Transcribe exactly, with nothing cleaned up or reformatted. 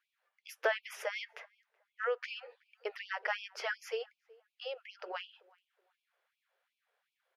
Stuyvesant, Brooklyn, entre la calle Chelsea y Broadway.